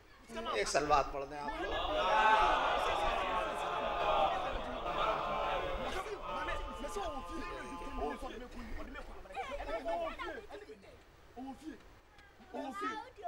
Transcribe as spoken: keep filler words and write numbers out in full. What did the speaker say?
एक सलवात पढ़ दें आप लोग।